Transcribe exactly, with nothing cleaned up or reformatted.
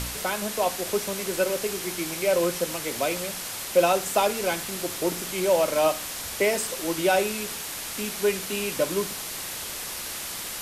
fan है तो आपको खुश होने की ज़रूरत है, क्योंकि टीम इंडिया रोहित शर्मा के अगुवाई में फिलहाल सारी रैंकिंग को फोड़ चुकी है और test, ODI, T twenty, W